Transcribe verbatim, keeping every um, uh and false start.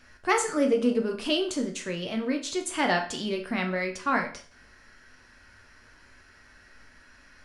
Presently the Gigaboo came to the tree and reached its head up to eat a cranberry tart.